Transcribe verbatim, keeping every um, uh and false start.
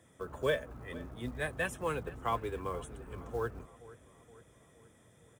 or quit. And you, that, that's one of the probably the most important